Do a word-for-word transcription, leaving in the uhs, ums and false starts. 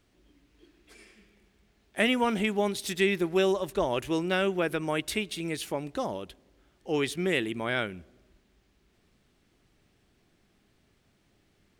Anyone who wants to do the will of God will know whether my teaching is from God or is merely my own.